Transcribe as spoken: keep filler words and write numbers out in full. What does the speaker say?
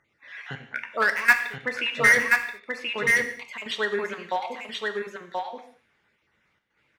or act procedure, or act procedure, or potentially losing both, potentially losing both.